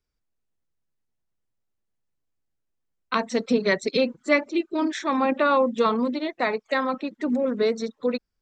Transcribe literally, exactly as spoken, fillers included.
আচ্ছা ঠিক আছে, এক্স্যাক্টলি কোন সময়টা ওর জন্মদিনের তারিখটা আমাকে একটু বলবে যে